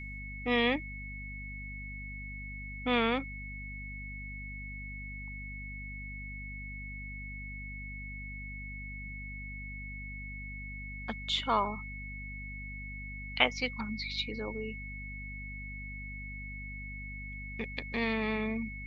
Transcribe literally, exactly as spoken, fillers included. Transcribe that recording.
हम्म। हम्म। अच्छा, ऐसी कौन सी चीज हो गई? हम्म,